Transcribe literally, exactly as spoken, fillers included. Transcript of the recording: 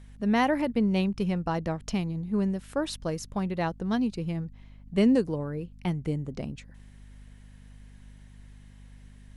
The matter had been named to him by D'Artagnan, who in the first place pointed out the money to him, then the glory, and then the danger.